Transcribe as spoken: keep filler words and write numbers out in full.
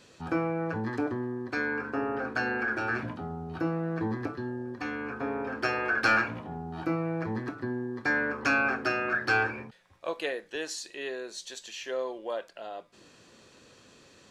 Okay, this is just to show what uh,